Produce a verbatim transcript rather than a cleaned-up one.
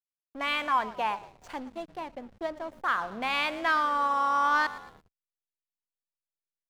แน่นอนแกฉันให้แกเป็นเพื่อนเจ้าสาวแน่นอน